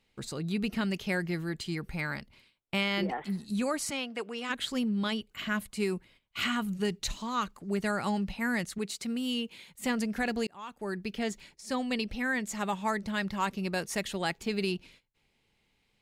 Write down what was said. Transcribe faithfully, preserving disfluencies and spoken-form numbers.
So you become the caregiver to your parent. And yes. You're saying that we actually might have to have the talk with our own parents, which to me sounds incredibly awkward because so many parents have a hard time talking about sexual activity